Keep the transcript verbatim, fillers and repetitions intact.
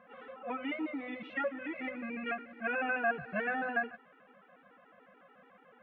ومن شر النفاثات